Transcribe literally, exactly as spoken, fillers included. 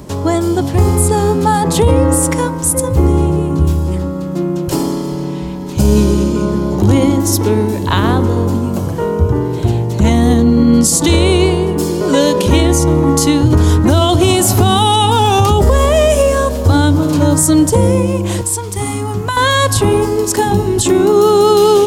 When the prince of my dreams comes to me, he'll whisper I love you and steal a kiss or two. Though he's far away, I'll find my love someday, someday when my dreams come true.